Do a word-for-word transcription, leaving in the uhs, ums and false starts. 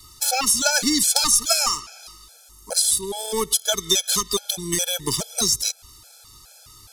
फौसला ही फौसला। सोच कर देखो तो तुम मेरे बहुत नजदीक